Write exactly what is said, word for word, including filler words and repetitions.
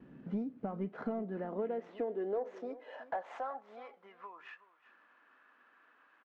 par des trains de la relation de Nancy à Saint-Dié-des-Vosges.